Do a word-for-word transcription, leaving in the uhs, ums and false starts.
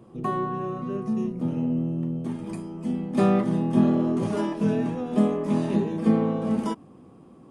Gloria del Señor, nada creo que